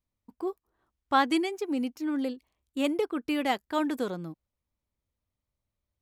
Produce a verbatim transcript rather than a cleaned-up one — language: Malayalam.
നോക്കൂ, പതിനഞ്ച് മിനിറ്റിനുള്ളിൽ എൻറെ കുട്ടിയുടെ അക്കൗണ്ട് തുറന്നു.